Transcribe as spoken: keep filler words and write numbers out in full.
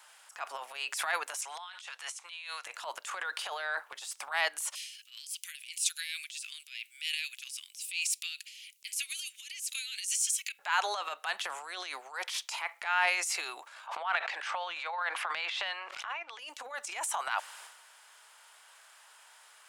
couple of weeks, right, with this launch of this new, they call it the Twitter killer, which is Threads, also part of Instagram, which is owned by Meta, which also owns Facebook. And so really, what is going on? Is this just like a battle of a bunch of really rich tech guys who want to control your information? I lean towards yes on that.